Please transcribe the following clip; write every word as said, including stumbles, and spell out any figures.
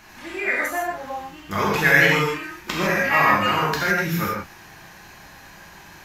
Years. Okay. Well, oh, no, thank you for